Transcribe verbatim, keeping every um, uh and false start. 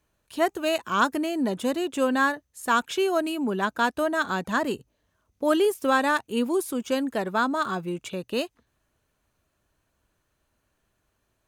મુખ્યત્વે આગને નજરે જોનાર સાક્ષીઓની મુલાકાતોના આધારે, પોલીસ દ્વારા એવું સૂચન કરવામાં આવ્યું છે કે